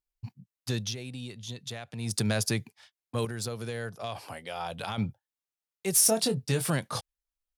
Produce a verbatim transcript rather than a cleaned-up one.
the J D J- Japanese domestic motors over there. Oh my God. I'm, it's such a different